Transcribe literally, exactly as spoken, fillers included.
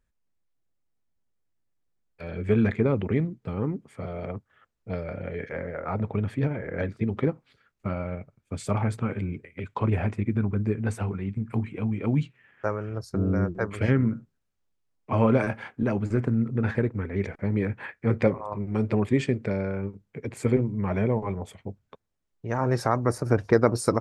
آه، فيلا كده دورين تمام. ف آه، آه، قعدنا كلنا فيها عيلتين وكده. ف... فالصراحه يا اسطى ال- القريه هاديه جدا، وبجد ناسها قليلين قوي قوي قوي. ده من الناس اللي تحب الشغل. وفاهم. اه لا لا، وبالذات ان انا خارج مع العيله، فاهم يعني. يعني انت اه، ما انت ما قلتليش انت انت تسافر مع العيله ومع الصحاب؟ يعني ساعات بسافر كده بس